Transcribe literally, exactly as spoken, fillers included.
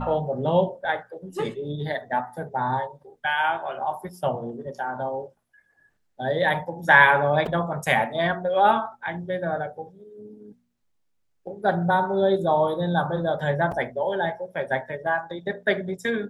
cô một lúc, anh cũng chỉ đi hẹn gặp thôi mà, anh cũng đã gọi là official với người ta đâu. Đấy, anh cũng già rồi, anh đâu còn trẻ như em nữa. Anh bây giờ là cũng cũng gần ba mươi rồi, nên là bây giờ thời gian rảnh rỗi là anh cũng phải dành thời gian đi dating đi chứ.